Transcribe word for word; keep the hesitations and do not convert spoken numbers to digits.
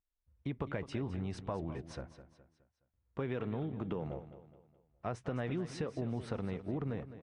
и покатил вниз по улице. Повернул к дому. Остановился у мусорной урны,